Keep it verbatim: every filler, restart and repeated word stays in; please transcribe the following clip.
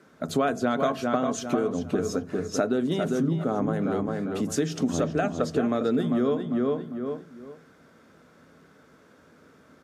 Tu vois, elle dit encore, je pense que, donc ça, ça devient flou quand même. Là. Puis tu sais, je trouve ça plate parce qu'à un moment donné, il y a...